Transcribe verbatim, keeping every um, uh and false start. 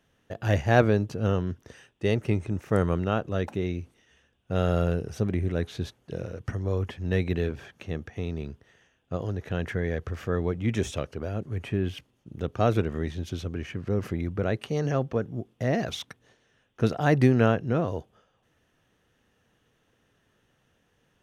I haven't. Um, Dan can confirm. I'm not like a uh, somebody who likes to uh, promote negative campaigning. Uh, on the contrary, I prefer what you just talked about, which is the positive reasons that somebody should vote for you. But I can't help but ask, because I do not know.